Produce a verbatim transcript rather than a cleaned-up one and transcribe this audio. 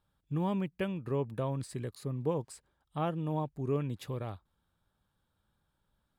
ᱱᱚᱶᱟ ᱢᱤᱫᱴᱟᱝ drop down selection box ᱟᱨ ᱱᱚᱶᱟ ᱯᱩᱨᱟᱹ ᱱᱤᱪᱷᱚᱨᱟ ᱾